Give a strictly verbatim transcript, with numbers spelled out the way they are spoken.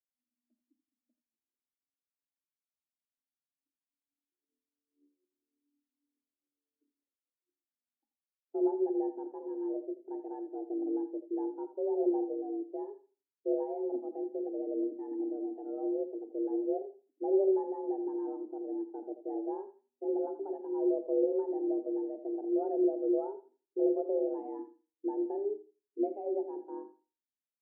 Sobat, berdasarkan analisis perakiraan cuaca berbasis dampak hujan lebat di Indonesia, wilayah yang berpotensi terjadi bencana hidrometeorologi seperti banjir, banjir bandang, dan tanah longsor dengan status siaga yang berlaku pada tanggal dua puluh lima dan dua puluh enam Desember dua ribu dua puluh dua meliputi wilayah Banten, D K I Jakarta,